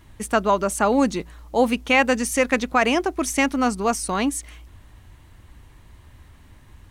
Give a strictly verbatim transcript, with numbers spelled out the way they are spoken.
Estadual da Saúde, houve queda de cerca de quarenta por cento nas doações